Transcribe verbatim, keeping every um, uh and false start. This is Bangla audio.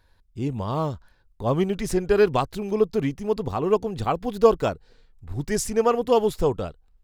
এ মা! কমিউনিটি সেন্টারের বাথরুমগুলোর তো রীতিমতো ভালোরকম ঝাড়পোঁছ দরকার। ভূতের সিনেমার মতো অবস্থা ওটার।